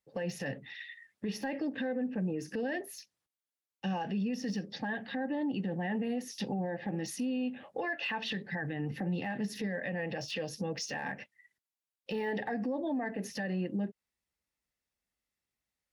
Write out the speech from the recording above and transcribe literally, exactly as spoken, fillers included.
place it. Recycled carbon from used goods, uh, the usage of plant carbon, either land-based or from the sea, or captured carbon from the atmosphere and our industrial smokestack. And our global market study looked